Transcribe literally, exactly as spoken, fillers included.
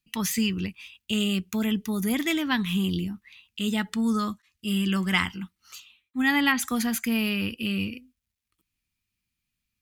posible, eh, por el poder del evangelio, ella pudo eh, lograrlo. Una de las cosas que eh,